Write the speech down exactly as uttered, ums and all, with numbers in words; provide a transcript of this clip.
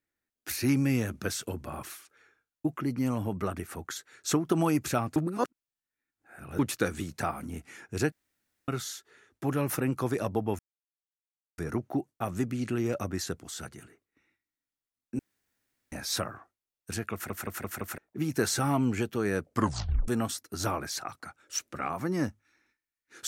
Přijmi je bez obav, uklidnil ho Bloody Fox. Jsou to moji přátelé. Hele, buďte vítáni, řekl Mars, podal Frankovi a Bobovi ruku a vybídl je, aby se posadili. Ne, sir, řekl fr, fr, fr, fr, fr. Víte sám, že to je povinnost zálesáka. Správně.